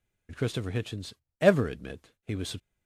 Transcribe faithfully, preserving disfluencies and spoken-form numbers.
Did Christopher Hitchens ever admit he was